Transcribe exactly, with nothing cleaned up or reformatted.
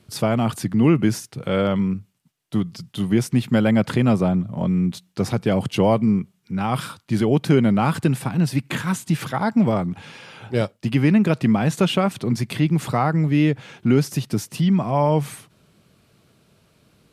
zweiundachtzig null bist, ähm, du, du wirst nicht mehr länger Trainer sein. Und das hat ja auch Jordan nach, diese O-Töne nach den Finals, wie krass die Fragen waren. Ja. Die gewinnen gerade die Meisterschaft und sie kriegen Fragen wie, löst sich das Team auf?